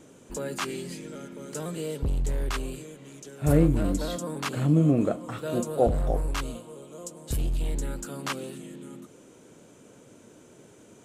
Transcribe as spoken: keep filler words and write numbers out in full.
Hai Miss, kamu mau nggak aku kokok?